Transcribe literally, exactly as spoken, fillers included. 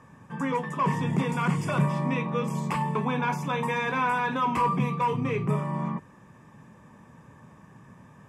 Real close and then I touch niggas. And when I slang that iron, I'm a big old nigga.